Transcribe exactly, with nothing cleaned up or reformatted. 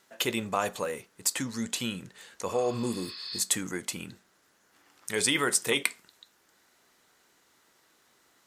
kidding byplay. It's too routine. The whole movie is too routine. There's Evert's take.